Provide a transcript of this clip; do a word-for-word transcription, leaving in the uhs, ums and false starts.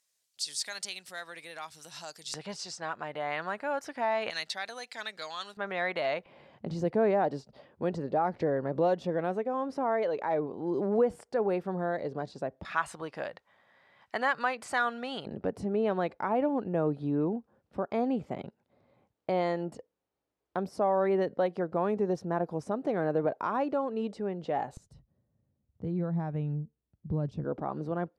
she was kind of taking forever to get it off of the hook. And she's like, it's just not my day. I'm like, oh, it's okay. And I tried to like kind of go on with my merry day. And she's like, oh yeah, I just went to the doctor and my blood sugar. And I was like, oh, I'm sorry. Like I whisked away from her as much as I possibly could. And that might sound mean, but to me, I'm like, I don't know you for anything. And I'm sorry that like you're going through this medical something or another, but I don't need to ingest that you're having blood sugar problems when I